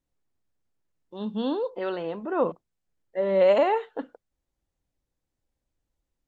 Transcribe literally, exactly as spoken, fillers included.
Uhum, eu lembro. É.